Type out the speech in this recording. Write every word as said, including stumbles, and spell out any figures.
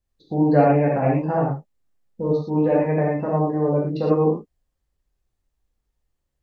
School जाने का time था। तो स्कूल जाने का टाइम था, मम्मी ने बोला कि चलो